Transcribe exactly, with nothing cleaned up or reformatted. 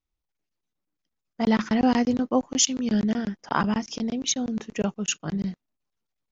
بالاخره باید اینو بکشیم یا نه؟ تا ابد که نمیشه اون تو جا خوش کنه